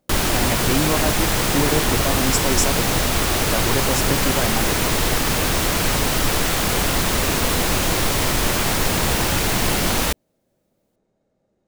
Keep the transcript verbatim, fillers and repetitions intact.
Baina behingoagatik gu ere protagonista izateko, eta gure perspektiba emateko.